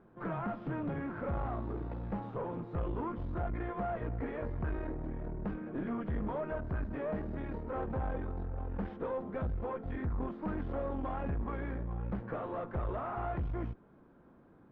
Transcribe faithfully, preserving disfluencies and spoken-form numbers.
Украшены храмы, солнце луч согревает кресты. Люди молятся здесь и страдают, чтоб Господь их услышал мольбы. Колокола ощущают.